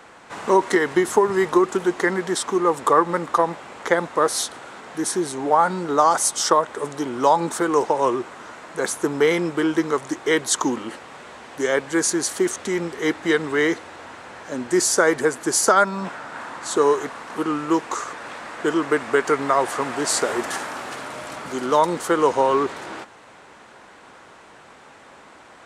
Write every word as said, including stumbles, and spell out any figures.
Okay, before we go to the Kennedy School of Government com campus, this is one last shot of the Longfellow Hall. That's the main building of the Ed School. The address is fifteen Appian Way, and this side has the sun, so it will look a little bit better now from this side. The Longfellow Hall.